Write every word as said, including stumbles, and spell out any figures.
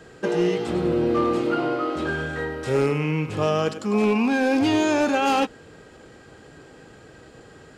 Hatiku, tempatku menyerah.